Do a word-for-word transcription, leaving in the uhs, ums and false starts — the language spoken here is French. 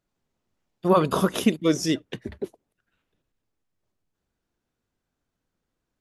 Ouais, mais tranquille, moi aussi.